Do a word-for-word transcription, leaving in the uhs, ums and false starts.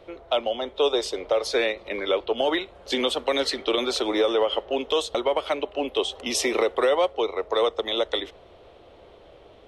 Al momento de sentarse en el automóvil, si no se pone el cinturón de seguridad le baja puntos, él va bajando puntos y si reprueba, pues reprueba también la calificación.